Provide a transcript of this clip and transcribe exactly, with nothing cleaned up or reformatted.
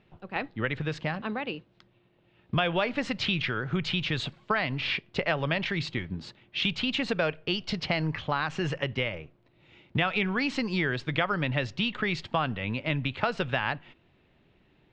Okay. You ready for this, Kat? I'm ready. My wife is a teacher who teaches French to elementary students. She teaches about eight to ten classes a day. Now, in recent years, the government has decreased funding, and because of that,